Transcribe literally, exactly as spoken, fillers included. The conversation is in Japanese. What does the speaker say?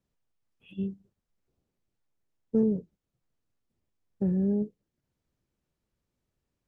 えーうん、うん、